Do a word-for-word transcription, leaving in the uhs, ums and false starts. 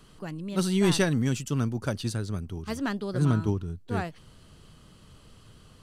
馆里面。那是因为现在你没有去中南部看，其实还是蛮多的，还是蛮多的吗？还是蛮多的，对。对